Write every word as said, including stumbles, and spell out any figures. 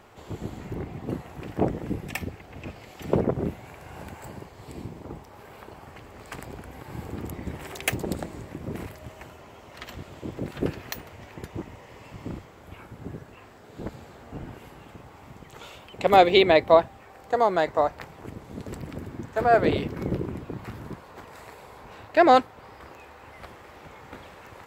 Come over here, Magpie. Come on, Magpie. Come over here. Come on.